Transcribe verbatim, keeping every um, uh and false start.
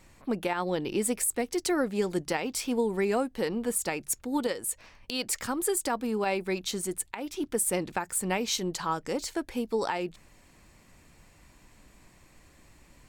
McGowan is expected to reveal the date he will reopen the state's borders. It comes as W A reaches its eighty percent vaccination target for people aged